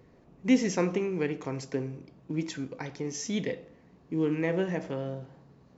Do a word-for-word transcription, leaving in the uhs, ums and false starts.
this is something very constant which I can see that you will never have a